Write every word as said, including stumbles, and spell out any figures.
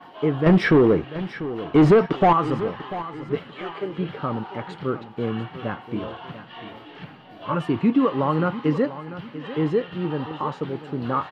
eventually, eventually, is it plausible, is it plausible that you can become an expert in that field? Honestly, if you do it long enough, is it, is it even possible to not